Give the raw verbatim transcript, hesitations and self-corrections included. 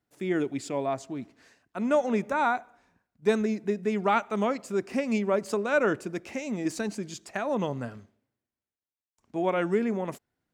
fear that we saw last week. And not only that, then they, they, they rat them out to the king. He writes a letter to the king, essentially just telling on them. But what I really want to